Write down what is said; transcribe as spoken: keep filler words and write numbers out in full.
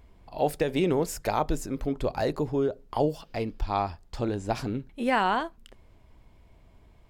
Auf der Venus gab es in puncto Alkohol auch ein paar tolle Sachen. Ja,